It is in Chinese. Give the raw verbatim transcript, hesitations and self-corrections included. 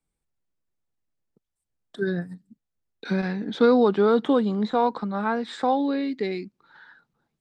对对，所以我觉得做营销可能还稍微得